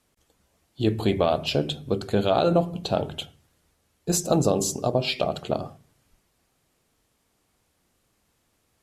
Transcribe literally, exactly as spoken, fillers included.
Ihr Privatjet wird gerade noch betankt, ist ansonsten aber startklar.